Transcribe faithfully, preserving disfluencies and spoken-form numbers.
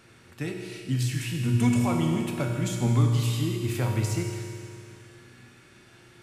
Il suffit de deux trois minutes, pas plus, pour modifier et faire baisser